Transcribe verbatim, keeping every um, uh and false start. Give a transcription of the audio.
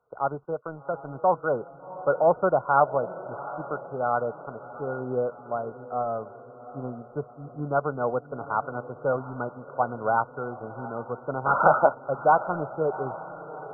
obviously at Fringe Fest, and it's all great, but also to have like this super chaotic kind of chariot like of, you know, you just you never know what's going to happen at the show. You might be climbing rafters, and who knows what's going to happen. Like that kind of shit is